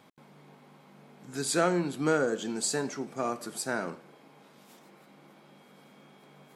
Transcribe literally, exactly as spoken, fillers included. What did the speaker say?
The zones merge in the central part of town.